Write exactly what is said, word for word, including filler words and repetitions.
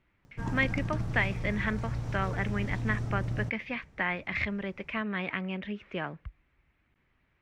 Mae gwybodaeth yn hanfodol er mwyn adnabod bygythiadau a chymryd y camau angenrheidiol.